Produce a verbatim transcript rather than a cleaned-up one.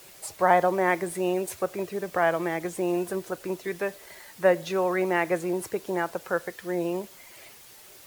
It's bridal magazines, flipping through the bridal magazines and flipping through the, the jewelry magazines, picking out the perfect ring.